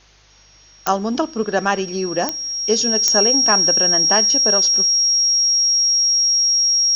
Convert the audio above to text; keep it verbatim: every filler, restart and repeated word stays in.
El món del programari lliure és un excel·lent camp d'aprenentatge per als professionals.